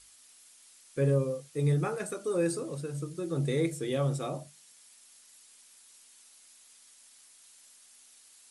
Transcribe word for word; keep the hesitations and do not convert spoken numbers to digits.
Pero en el manga está todo eso, o sea, está todo el contexto ya avanzado.